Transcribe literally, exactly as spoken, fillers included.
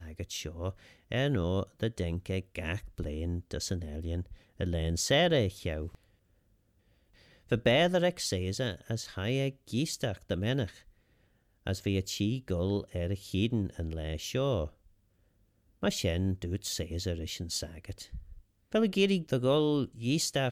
Agad seo er nó the dinke gach blain dus an alien a len sere chew. Ve beather ec seza as haie gistach de menach, as vi a chi gull er a chiden an le seo. Ma shen doet seza ish an saget. Fel a gierig the gull gistach